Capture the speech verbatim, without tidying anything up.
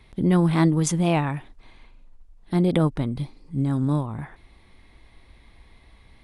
but no hand was there, and it opened no more.